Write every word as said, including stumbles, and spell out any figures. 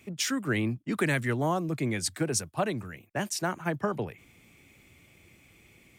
In TruGreen, you can have your lawn looking as good as a putting green. That's not hyperbole.